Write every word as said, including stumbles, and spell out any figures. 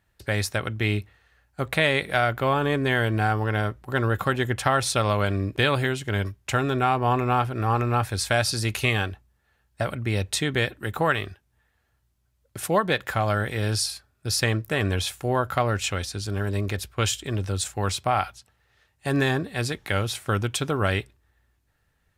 space that would be, okay, uh, go on in there and uh, we're gonna we're gonna record your guitar solo, and Bill here's gonna turn the knob on and off and on and off as fast as he can. That would be a two-bit recording. four-bit color is the same thing. There's four color choices, and everything gets pushed into those four spots. And then as it goes further to the right,